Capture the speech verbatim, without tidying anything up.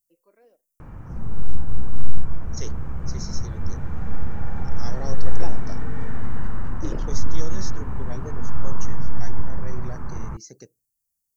el corredor. Sí, sí, sí, sí, lo entiendo. Ahora otra pregunta. En cuestión estructural de los coches, hay una regla que dice que